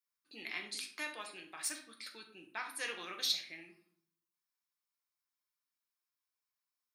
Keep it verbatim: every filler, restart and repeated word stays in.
нь амжилттай болно, бас л бүтлгүүд нь бага зэрэг урагш ахин.